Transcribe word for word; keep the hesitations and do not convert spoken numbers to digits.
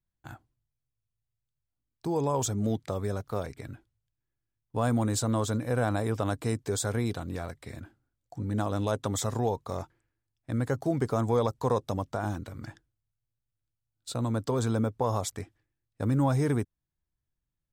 Tuo lause muuttaa vielä kaiken. Vaimoni sanoo sen eräänä iltana keittiössä riidan jälkeen, kun minä olen laittamassa ruokaa, emmekä kumpikaan voi olla korottamatta ääntämme. Sanomme toisillemme pahasti, ja minua hirvittää.